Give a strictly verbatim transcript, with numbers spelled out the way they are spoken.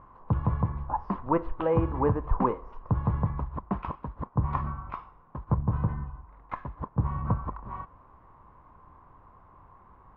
A switchblade with a twist.